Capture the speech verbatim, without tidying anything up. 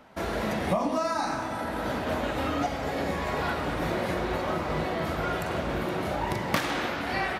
Vamos lá!